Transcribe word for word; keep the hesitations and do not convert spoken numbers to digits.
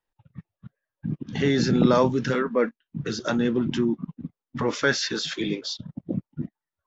He is in love with her but is unable to profess his feelings.